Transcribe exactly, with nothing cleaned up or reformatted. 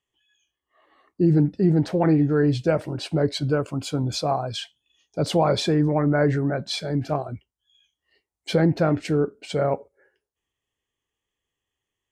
Even even twenty degrees difference makes a difference in the size. That's why I say you want to measure them at the same time. Same temperature. So